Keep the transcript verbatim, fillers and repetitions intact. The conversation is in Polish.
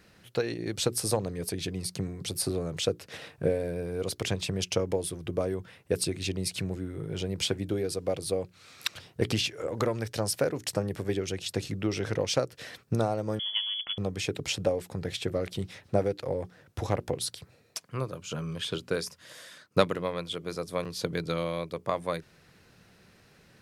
tutaj przed sezonem Jacek Zieliński, przed sezonem, przed e, rozpoczęciem jeszcze obozu w Dubaju, Jacek Zieliński mówił, że nie przewiduje za bardzo jakichś ogromnych transferów, czy tam nie powiedział, że jakichś takich dużych roszad, no ale moim zdaniem by się to przydało w kontekście walki nawet o Puchar Polski. No dobrze, myślę, że to jest dobry moment, żeby zadzwonić sobie do, do Pawła.